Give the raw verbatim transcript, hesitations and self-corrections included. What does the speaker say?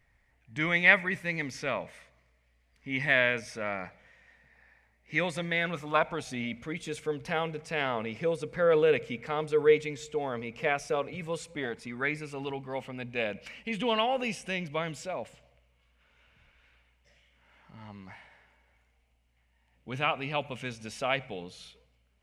doing everything himself. He has uh, heals a man with leprosy. He preaches from town to town. He heals a paralytic. He calms a raging storm. He casts out evil spirits. He raises a little girl from the dead. He's doing all these things by himself. Um, without the help of his disciples,